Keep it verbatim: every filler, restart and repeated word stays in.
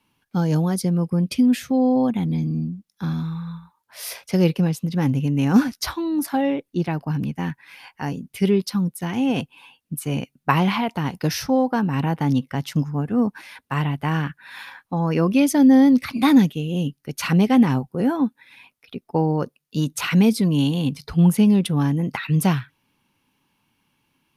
어 영화 제목은 听说 라는 아 제가 이렇게 말씀드리면 안 되겠네요. 청설이라고 합니다. 아 이 들을 청자에 인제 말하다 그러니까 说가 말하다니까 중국어로 말하다. 어 여기에서는 간단하게 그 자매가 나오고요. 그리고 이 자매 중에 이제 동생을 좋아하는 남자